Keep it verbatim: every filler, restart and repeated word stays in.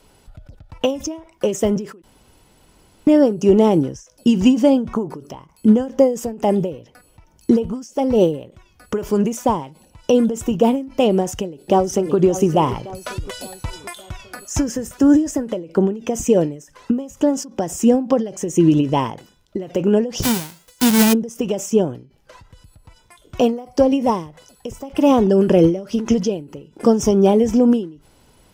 Ella es Angie Julián. Tiene veintiún años y vive en Cúcuta, norte de Santander. Le gusta leer, profundizar e investigar en temas que le causen curiosidad. Sus estudios en telecomunicaciones mezclan su pasión por la accesibilidad, la tecnología y la investigación. En la actualidad, está creando un reloj incluyente con señales lumínicas